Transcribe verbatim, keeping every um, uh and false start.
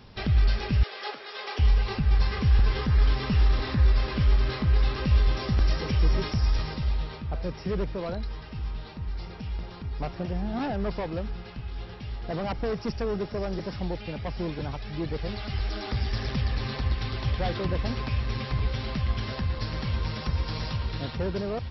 আপনি ছিঁড়ে দেখতে পারেন মাঝখানে, হ্যাঁ নো প্রবলেম। এবং আপনি চেষ্টা করে দেখতে পারেন যেটা সম্ভব কিনা, পসিবল কিনা, হাত দিয়ে দেখেন, ট্রাই করে দেখেন, ছেড়ে দিন।